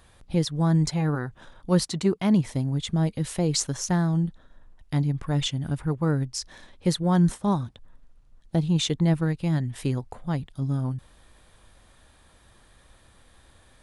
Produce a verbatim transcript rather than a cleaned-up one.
His one terror was to do anything which might efface the sound and impression of her words, his one thought, that he should never again feel quite alone.